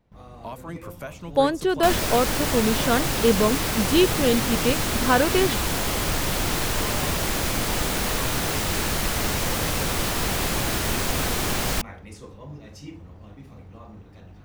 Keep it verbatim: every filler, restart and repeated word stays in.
পঞ্চদশ অর্থ কমিশন এবং জি টোয়েন্টিতে ভারতেরในส่วนของมืออาชีพของน้องพลอยพี่ฟังอีกรอบนึงแล้วกัน